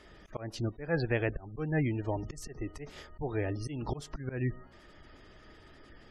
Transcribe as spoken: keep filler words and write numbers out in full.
Florentino Pérez verrait d'un bon œil une vente dès cet été pour réaliser une grosse plus-value.